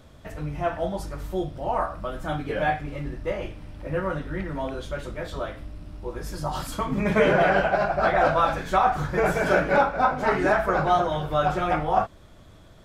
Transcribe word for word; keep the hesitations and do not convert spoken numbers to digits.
and we have almost like a full bar by the time we get yeah. back to the end of the day. And everyone in the green room, all the other special guests are like, well, this is awesome. I got a box of chocolates. I'll trade you that for a bottle of uh, Johnny Walker.